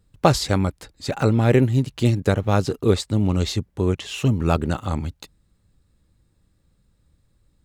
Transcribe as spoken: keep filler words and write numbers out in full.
پس ہٮ۪متھ زِ المارٮ۪ن ہٕندۍ کینہہ دروازٕ ٲسۍ نہٕ مُنٲسِب پٲٹھۍ سومۍ لاگنہٕ آمٕتۍ۔